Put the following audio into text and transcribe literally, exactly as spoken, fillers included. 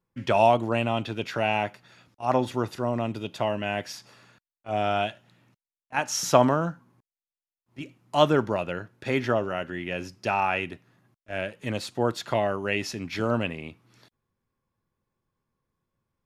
dog ran onto the track. Bottles were thrown onto the tarmacs. Uh, that summer, the other brother, Pedro Rodriguez, died uh, in a sports car race in Germany.